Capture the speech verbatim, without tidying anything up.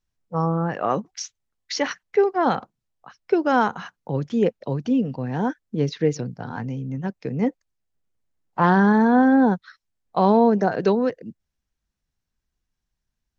아, 아, 혹시, 혹시 학교가, 학교가 어디, 어디인 거야? 예술의 전당 안에 있는 학교는? 아, 어, 나 너무,